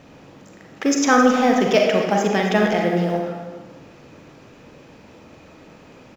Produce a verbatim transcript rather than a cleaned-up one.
Please tell me how to get to Pasir Panjang Avenue.